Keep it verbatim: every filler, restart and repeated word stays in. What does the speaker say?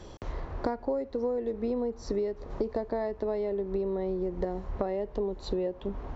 какой твой любимый цвет и какая твоя любимая еда по этому цвету